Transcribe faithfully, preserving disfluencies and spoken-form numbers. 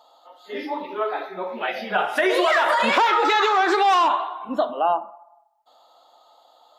谁说你哥俩去遥控来气的？谁说的？你太不先救人是不？你怎么了？